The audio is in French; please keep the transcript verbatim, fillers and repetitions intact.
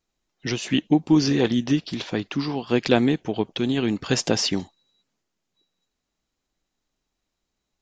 Je suis opposé à l'idée qu'il faille toujours réclamer pour obtenir une prestation.